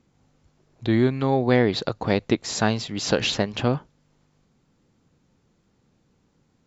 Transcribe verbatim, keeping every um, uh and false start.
Do you know where is Aquatic Science Research Centre?